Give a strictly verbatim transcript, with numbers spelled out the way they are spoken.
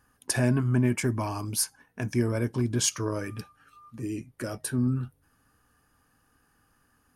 ten miniature bombs and theoretically destroyed the Gatun